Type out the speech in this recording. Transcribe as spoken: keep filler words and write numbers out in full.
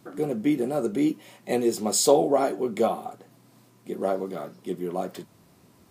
going to beat another beat, and is my soul right with God? Get right with God. Give your life to